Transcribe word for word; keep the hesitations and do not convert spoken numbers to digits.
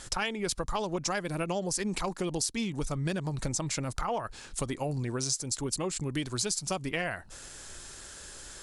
Tiniest propeller would drive it at an almost incalculable speed with a minimum consumption of power, for the only resistance to its motion would be the resistance of the air.